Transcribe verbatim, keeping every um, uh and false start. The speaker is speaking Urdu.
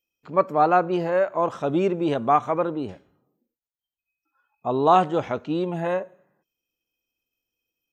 حکمت والا بھی ہے اور خبیر بھی ہے، باخبر بھی ہے۔ اللہ جو حکیم ہے